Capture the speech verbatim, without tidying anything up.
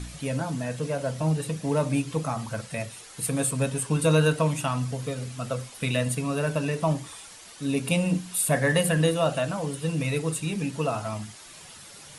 किया ना, मैं तो क्या करता हूँ जैसे पूरा वीक तो काम करते हैं, जैसे मैं सुबह तो स्कूल चला जाता हूँ, शाम को फिर मतलब फ्रीलांसिंग वगैरह कर लेता हूँ, लेकिन सैटरडे संडे जो आता है ना उस दिन मेरे को चाहिए बिल्कुल आराम।